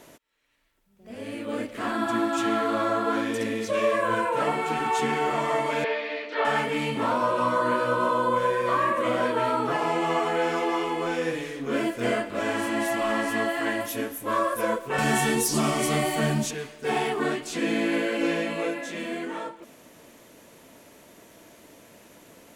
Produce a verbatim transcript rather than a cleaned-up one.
They would come to cheer our way, to cheer our way, to cheer our way, driving all our ill away, driving all our ill away, with their pleasant smiles of friendship, with their pleasant smiles of friendship, they would cheer, they would cheer up.